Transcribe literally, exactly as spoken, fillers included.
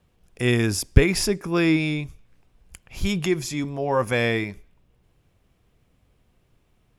is basically he gives you more of a